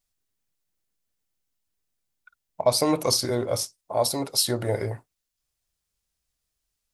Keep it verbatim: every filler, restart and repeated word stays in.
عاصمة أسي... أس... عاصمة أثيوبيا إيه؟